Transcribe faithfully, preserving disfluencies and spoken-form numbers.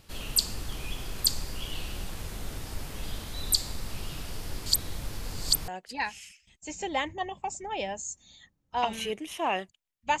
Ja, siehst du, lernt man noch was Neues. Auf Ähm, jeden Fall. was